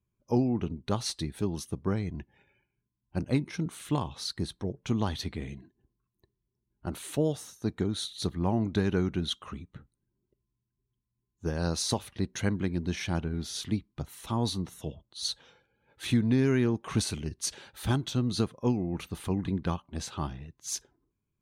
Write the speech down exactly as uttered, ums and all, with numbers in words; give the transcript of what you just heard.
Old and dusty fills the brain. An ancient flask is brought to light again, and forth the ghosts of long-dead odours creep. There, softly trembling in the shadows, sleep a thousand thoughts, funereal chrysalids, phantoms of old the folding darkness hides.